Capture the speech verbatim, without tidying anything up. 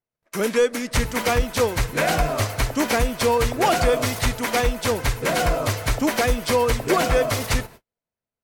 Twende bichi tukaenjoy leo, tukaenjoy wote bichi tukaenjoy leo, tukaenjoy twende bichi.